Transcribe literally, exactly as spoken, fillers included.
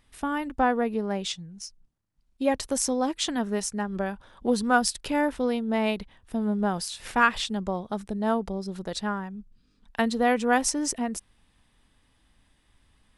defined by regulations. Yet the selection of this number was most carefully made from the most fashionable of the nobles of the time, and their dresses and